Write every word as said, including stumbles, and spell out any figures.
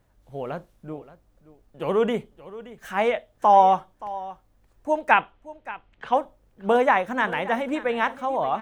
โหแล้วดูแล้วดูโจดูดิโจดูดิใครต่อต่อพ่วงกับพ่วงกับเขาเบอร์ใหญ่ขนาดไหนจะให้พี่ไปงัดเขาเหรอ